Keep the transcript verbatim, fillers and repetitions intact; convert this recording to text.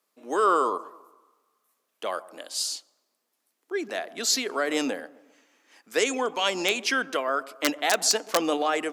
were darkness. Read that. You'll see it right in there. They were by nature dark and absent from the light of